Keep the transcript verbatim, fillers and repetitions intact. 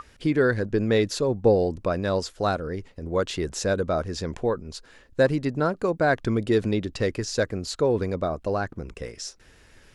Peter had been made so bold by Nell's flattery and what she had said about his importance that he did not go back to McGivney to take his second scolding about the Lackman case.